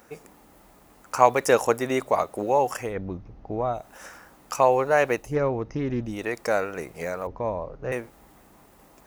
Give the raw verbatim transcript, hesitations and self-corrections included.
เขาไปเจอคนที่ดีกว่ากูว่าโอเคมึงกูว่าเขาได้ไปเที่ยวที่ดีๆด้วยกันอะไรเงี้ยแล้วก็ได้